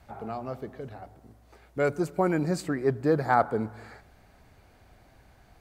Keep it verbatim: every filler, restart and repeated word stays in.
I don't know if it could happen. But at this point in history, it did happen.